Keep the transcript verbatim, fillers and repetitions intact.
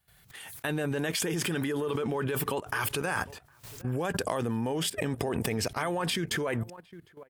And then the next day is going to be a little bit more difficult after that. What are the most important things? I want you to identify